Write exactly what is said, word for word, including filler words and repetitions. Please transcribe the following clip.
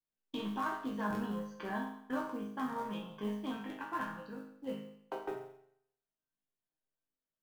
Il Partizan Minsk lo acquista nuovamente sempre a parametro zero.